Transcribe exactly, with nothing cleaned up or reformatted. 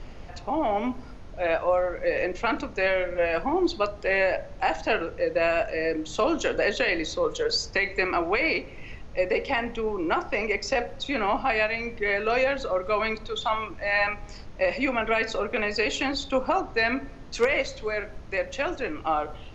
at home uh, or uh, in front of their uh, homes, but uh, after the um, soldier, the Israeli soldiers take them away, uh, they can't do nothing except, you know, hiring uh, lawyers or going to some um, uh, human rights organizations to help them trace where their children are.